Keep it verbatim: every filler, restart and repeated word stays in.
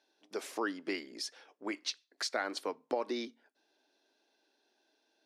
the three B's, which stands for body,